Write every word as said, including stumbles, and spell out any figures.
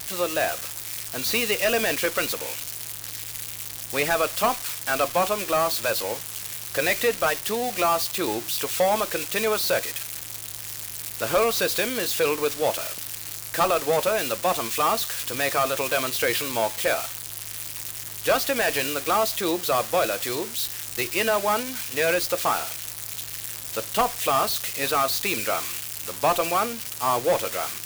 to the lab and see the elementary principle. We have a top and a bottom glass vessel connected by two glass tubes to form a continuous circuit. The whole system is filled with water, colored water in the bottom flask to make our little demonstration more clear. Just imagine the glass tubes are boiler tubes, the inner one nearest the fire. The top flask is our steam drum, the bottom one our water drum.